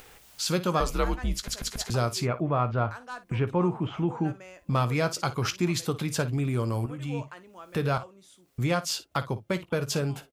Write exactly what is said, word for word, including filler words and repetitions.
Svetová zdravotnícka organizácia uvádza, že poruchu sluchu má viac ako štyristotridsať miliónov ľudí, teda viac ako päť percent